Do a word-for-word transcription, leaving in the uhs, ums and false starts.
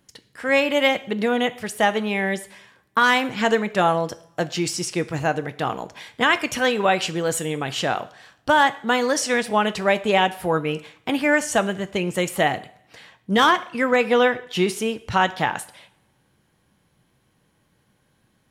Created it, been doing it for seven years. I'm Heather McDonald of Juicy Scoop with Heather McDonald. Now, I could tell you why you should be listening to my show, but my listeners wanted to write the ad for me, and here are some of the things they said. Not your regular juicy podcast.